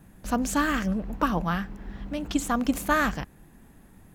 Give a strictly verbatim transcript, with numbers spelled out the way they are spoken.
ซ้ำซากเปล่าวะแม่งคิดซ้ำคิดซากอะ